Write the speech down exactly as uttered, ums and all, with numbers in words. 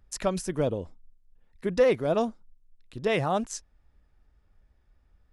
comes to Gretel. Good day, Gretel. Good day, Hans.